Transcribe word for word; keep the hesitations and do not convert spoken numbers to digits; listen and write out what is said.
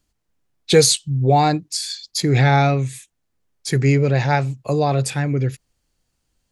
just want to have to be able to have a lot of time with their